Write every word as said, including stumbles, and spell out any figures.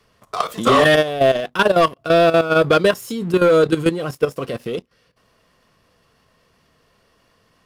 Ah, yeah. Alors, euh, bah merci de, de venir à cet instant café.